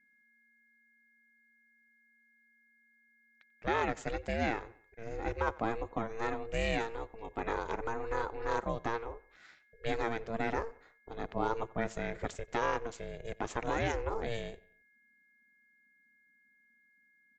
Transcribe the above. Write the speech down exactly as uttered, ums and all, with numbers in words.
Claro, excelente idea. Eh, Es más, podemos coordinar un día, ¿no? Como para armar una, una ruta, ¿no? Bien aventurera, donde podamos pues ejercitarnos y, y pasarla bien, ¿no? Y,